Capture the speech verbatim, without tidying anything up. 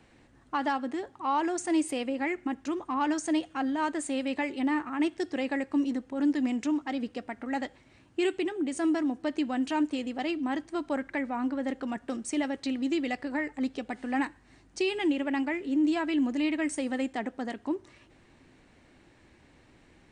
அதாவது ஆலோசனை சேவைகள் மற்றும் ஆலோசனை அல்லாத சேவைகள் என அனைத்து துறைகளுக்கும் இது பொருந்தும் என்றும் அறிவிக்கப்பட்டுள்ளது. இருப்பினும் டிசம்பர் முப்பத்தி ஒன்றாம் தேதி வரை மருத்துவ பொருட்கள் வாங்குவதற்கு மட்டும் சிலவற்றில் விதிவிலக்குகள் அளிக்கப்பட்டுள்ளன. சீன நிறுவனங்கள் இந்தியாவில் முதலீடுகள் செய்வதை தடுப்பதற்கும்